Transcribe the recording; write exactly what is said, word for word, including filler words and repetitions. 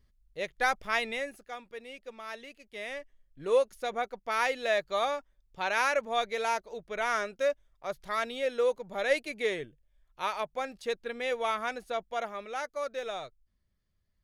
एकटा फाइनेंस कंपनीक मालिककेँ लोकसभक पाइ लऽ कऽ फरार भऽ गेलाक उपरान्त स्थानीय लोक भड़कि गेल आ अपन क्षेत्रमे वाहन सब पर हमला कऽ देलक।